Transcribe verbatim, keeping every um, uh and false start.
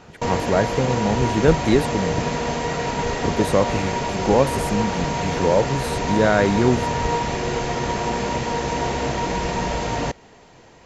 Tipo, Half-Life tem um nome gigantesco no, pro pessoal que, que gosta, assim, de, de jogos. E aí eu